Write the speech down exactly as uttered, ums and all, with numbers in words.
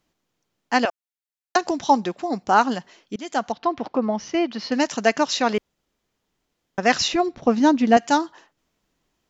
Alors, pour bien comprendre de quoi on parle, il est important pour commencer de se mettre d'accord sur les. La version provient du latin